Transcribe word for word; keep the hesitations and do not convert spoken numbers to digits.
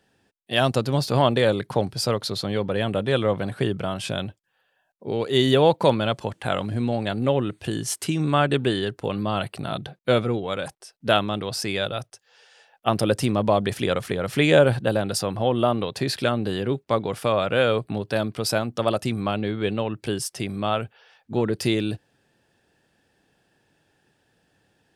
Jag antar att du måste ha en del kompisar också som jobbar i andra delar av energibranschen. Och I A kom med en rapport här om hur många nollpristimmar det blir på en marknad över året. Där man då ser att antalet timmar bara blir fler och fler och fler. Där länder som Holland och Tyskland i Europa går före. Upp mot en procent av alla timmar nu är nollpristimmar. Går du till